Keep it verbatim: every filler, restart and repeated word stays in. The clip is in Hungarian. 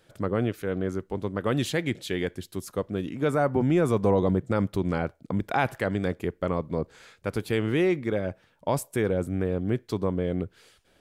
meg annyiféle nézőpontot, meg annyi segítséget is tudsz kapni, hogy igazából mi az a dolog, amit nem tudnál, amit át kell mindenképpen adnod. Tehát, hogyha én végre azt érezném, mit tudom én,